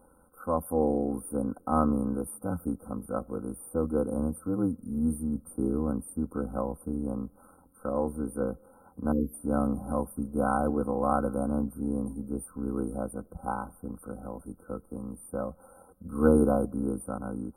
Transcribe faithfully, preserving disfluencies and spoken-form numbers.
truffles, and I mean, the stuff he comes up with is so good, and it's really easy too, and super healthy. And Charles is a nice, young, healthy guy with a lot of energy, and he just really has a passion for healthy cooking. So great ideas on our YouTube.